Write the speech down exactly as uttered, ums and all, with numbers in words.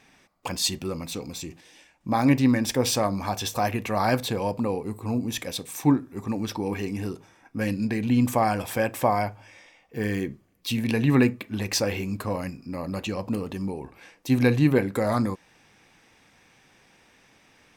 princippet, om man så må sige. Mange af de mennesker, som har tilstrækkelig drive til at opnå økonomisk, altså fuld økonomisk uafhængighed, hvad enten det er lean fire eller fat fire, øh, de vil alligevel ikke lægge sig i hængekøjen, når, når de opnår det mål. De vil alligevel gøre noget.